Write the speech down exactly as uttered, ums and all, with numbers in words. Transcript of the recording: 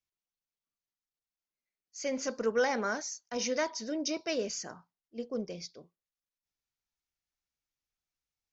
Sense problemes, ajudats d'un Ge Pe Esse, li contesto.